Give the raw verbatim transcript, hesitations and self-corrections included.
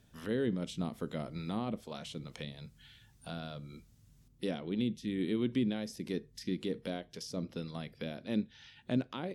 very much not forgotten, not a flash in the pan. Um, yeah, we need to, it would be nice to get, to get back to something like that. And, and I,